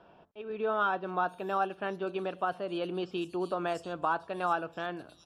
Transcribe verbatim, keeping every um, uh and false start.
Video में आज हम बात करने वाले फ्रेंड जो कि मेरे पास है रियलमी सी टू। तो मैं इसमें बात करने वाला हूँ फ्रेंड